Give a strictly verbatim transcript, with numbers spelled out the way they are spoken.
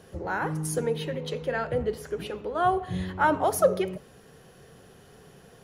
last, so make sure to check it out in the description below. Um, also give